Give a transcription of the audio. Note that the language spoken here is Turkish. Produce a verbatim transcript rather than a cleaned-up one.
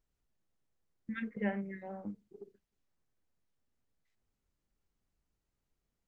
Harbiden ya.